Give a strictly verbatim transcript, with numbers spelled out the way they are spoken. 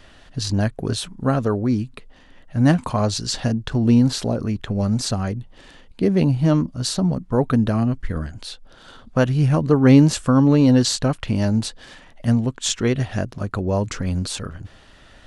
His neck was rather weak, and that caused his head to lean slightly to one side, giving him a somewhat broken-down appearance. But he held the reins firmly in his stuffed hands and looked straight ahead like a well-trained servant.